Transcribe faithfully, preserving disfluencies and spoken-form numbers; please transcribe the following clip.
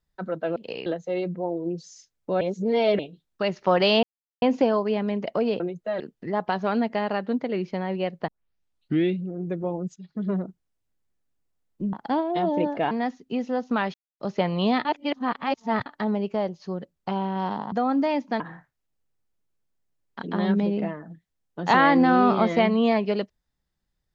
la protagonista de la serie Bones, pues Nere, Pues forense, obviamente. Oye, protagonista del la pasaban a cada rato en televisión abierta. sí, de Bones, Ah, África. en las Islas Marshall, Oceanía, África, Asia, América del Sur. Ah, ¿dónde están? Ah, en América. África, Ah, no, Oceanía. Oceanía, yo le